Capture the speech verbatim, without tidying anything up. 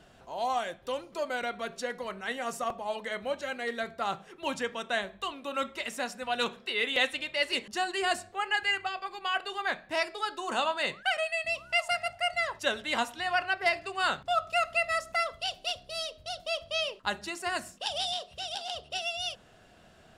ओए तुम तो मेरे बच्चे को नहीं हंसा पाओगे, मुझे नहीं लगता। मुझे पता है तुम दोनों कैसे हंसने वाले हो, तेरी ऐसी की तैसी। जल्दी हंस वरना तेरे पापा को मार दूंगा मैं, फेंक दूंगा दूर हवा में। अरे नहीं नहीं ऐसा मत करना, जल्दी हंस ले वरना फेंक दूंगा। ओके ओके मैं हंसता हूँ, अच्छे से हंस।